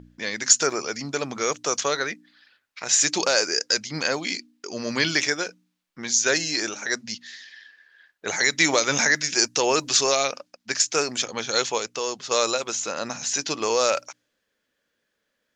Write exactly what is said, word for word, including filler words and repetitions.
يعني ديكستر القديم ده لمّا جرّبت أتفرّج عليه، حسّيته أ قديم أوي ومُمِل كده، مش زي الحاجات دي. الحاجات دي وبعدين الحاجات دي اتطوّرت بسرعة، ديكستر مش مش عارف هو اتطوّر بسرعة والّا لأ، بس أنا حسّيته اللي هو